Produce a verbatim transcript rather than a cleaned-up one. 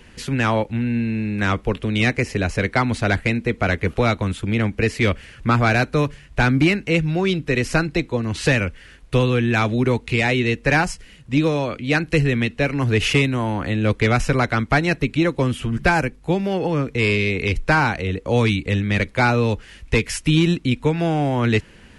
Es una, una oportunidad que se le acercamos a la gente para que pueda consumir a un precio más barato. También es muy interesante conocer todo el laburo que hay detrás. Digo, y antes de meternos de lleno en lo que va a ser la campaña, te quiero consultar cómo eh, está el, hoy el mercado textil y cómo le